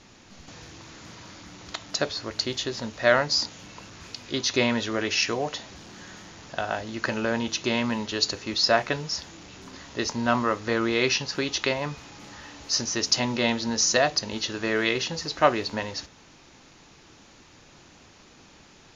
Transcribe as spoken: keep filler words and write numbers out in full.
Tips for teachers and parents. Each game is really short. Uh, you can learn each game in just a few seconds. There's a number of variations for each game. Since there's ten games in this set, and each of the variations is probably as many as